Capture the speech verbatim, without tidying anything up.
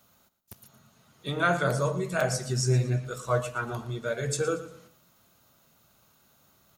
اینقدر از آب میترسی که ذهنت به خاک پناه میبره چرا